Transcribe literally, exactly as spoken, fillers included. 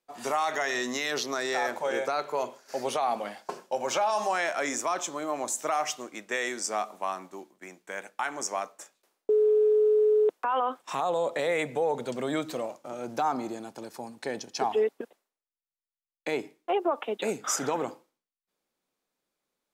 Draga je, nježna je, tako je. Tako? Obožavamo je. Obožavamo je, a izvaćemo, imamo strašnu ideju za Vandu Winter. Ajmo zvat. Halo. Halo, ej, Bog, dobro jutro. Damir je na telefonu. Keđo, čao. Ej. Ej, Bog, Keđo. Ej, si dobro?